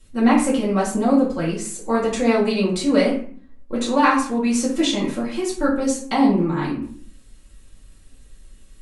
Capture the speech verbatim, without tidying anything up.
The Mexican must know the place, or the trail leading to it, which last will be sufficient for his purpose and mine.